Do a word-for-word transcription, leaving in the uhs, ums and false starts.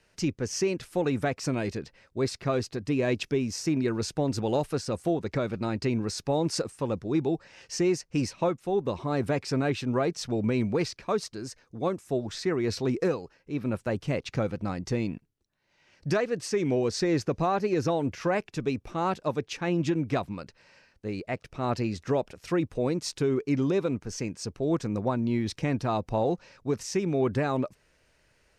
eighty percent fully vaccinated. West Coast D H B's Senior Responsible Officer for the COVID nineteen response, Philip Wiebel, says he's hopeful the high vaccination rates will mean West Coasters won't fall seriously ill, even if they catch COVID nineteen. David Seymour says the party is on track to be part of a change in government. The ACT party's dropped three points to eleven percent support in the One News Kantar poll, with Seymour down